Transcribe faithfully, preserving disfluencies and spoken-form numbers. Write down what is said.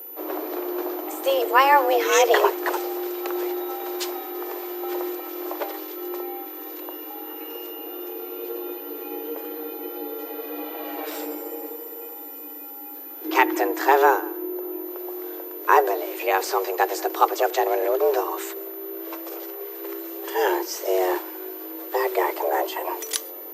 Steve, why are we hiding? Captain Trevor, I believe you have something that is the property of General Ludendorff. Oh, it's the uh, bad guy convention.